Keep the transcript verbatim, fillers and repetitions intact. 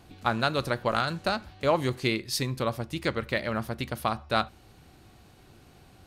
andando a tre quaranta. È ovvio che sento la fatica perché è una fatica fatta